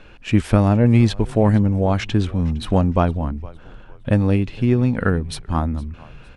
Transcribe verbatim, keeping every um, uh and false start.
She fell on her knees before him and washed his wounds one by one, and laid healing herbs upon them.